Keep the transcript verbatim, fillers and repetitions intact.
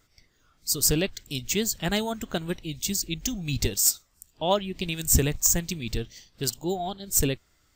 So select inches, and I want to convert inches into meters, or you can even select centimeter. Just go on and select